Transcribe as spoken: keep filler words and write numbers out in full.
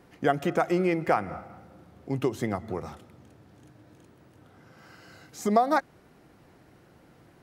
yang kita inginkan untuk Singapura. Semangat